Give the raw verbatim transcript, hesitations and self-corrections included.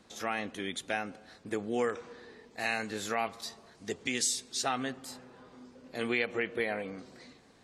trying to expand the war and disrupt the peace summit, and we are preparing